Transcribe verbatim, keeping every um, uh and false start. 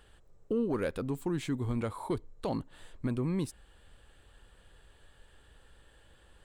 Året, då får du tjugohundrasjutton, men då miss